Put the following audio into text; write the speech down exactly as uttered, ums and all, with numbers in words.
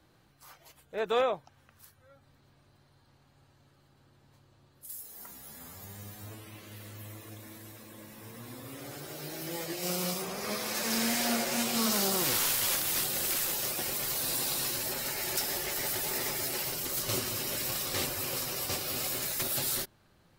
에 너요.